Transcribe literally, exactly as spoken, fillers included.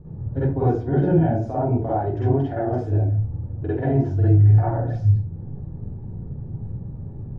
It was written and sung by George Harrison, the Paisley guitarist.